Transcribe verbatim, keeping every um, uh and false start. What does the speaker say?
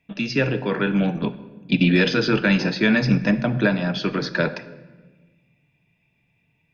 La noticia recorre el mundo y diversas organizaciones intentan planear su rescate.